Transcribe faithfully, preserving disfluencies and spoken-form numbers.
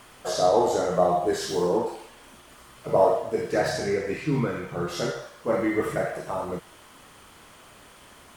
ourselves and about this world, about the destiny of the human person when we reflect upon the